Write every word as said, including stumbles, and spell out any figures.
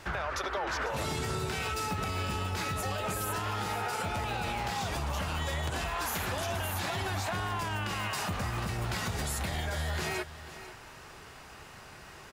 Now to the goal scorer.